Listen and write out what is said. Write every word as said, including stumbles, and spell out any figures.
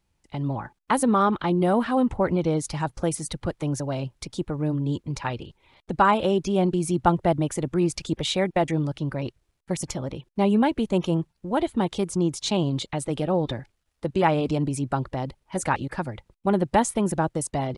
and more. As a mom, I know how important it is to have places to put things away, to keep a room neat and tidy. The B Y A D N B Z bunk bed makes it a breeze to keep a shared bedroom looking great. Versatility. Now you might be thinking, what if my kids' needs change as they get older? The B Y A D N B Z bunk bed has got you covered. One of the best things about this bed